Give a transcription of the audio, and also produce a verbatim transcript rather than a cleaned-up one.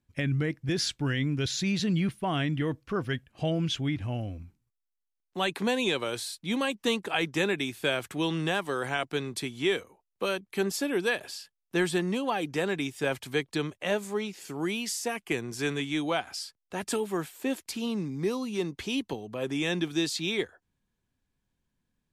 and make this spring the season you find your perfect home sweet home. Like many of us, you might think identity theft will never happen to you. But consider this. There's a new identity theft victim every three seconds in the U S That's over fifteen million people by the end of this year.